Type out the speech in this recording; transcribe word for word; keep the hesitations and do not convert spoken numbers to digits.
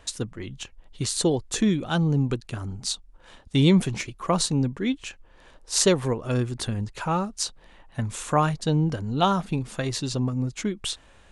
the bridge, he saw two unlimbered guns, the infantry crossing the bridge, several overturned carts, and frightened and laughing faces among the troops.